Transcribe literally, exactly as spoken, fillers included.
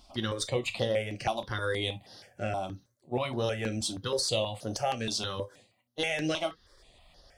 You know, it was Coach K and Calipari and um, Roy Williams and Bill Self and Tom Izzo. And like, I,